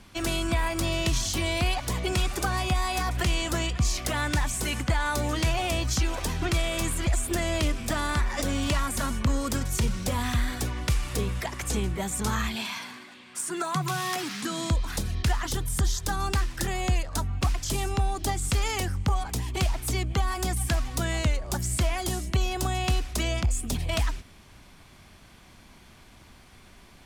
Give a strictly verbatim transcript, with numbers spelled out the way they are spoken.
Меня не ищи, не твоя я привычка, навсегда улечу в неизвестные дали. Я забуду тебя, и как тебя звали. Снова иду, кажется, что накрыло. Почему до сих пор я тебя не забыла? Все любимые песни я